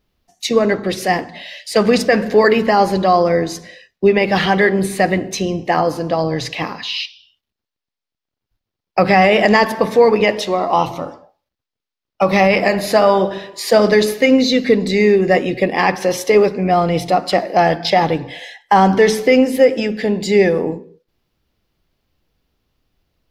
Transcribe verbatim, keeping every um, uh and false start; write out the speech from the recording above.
two hundred percent. So if we spend forty thousand dollars, we make one hundred seventeen thousand dollars cash. Okay, and that's before we get to our offer. Okay, and so so there's things you can do that you can access. Stay with me, Melanie, stop ch uh, chatting. Um, there's things that you can do